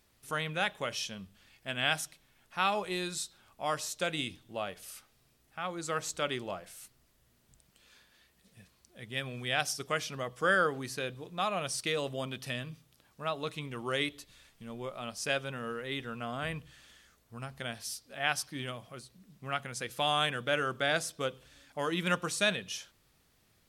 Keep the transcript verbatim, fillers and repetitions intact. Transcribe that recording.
frame that question and ask, how is our study life? How is our study life? Again, when we asked the question about prayer, we said, well, not on a scale of one to ten. We're not looking to rate, you know, on a seven or eight or nine. We're not going to ask, you know, we're not going to say fine or better or best, but or even a percentage.